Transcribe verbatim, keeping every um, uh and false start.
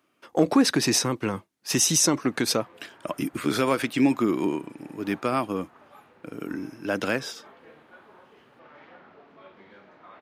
En quoi est-ce que c'est simple ? C'est si simple que ça ? Alors, il faut savoir effectivement qu'au au départ, euh, l'adresse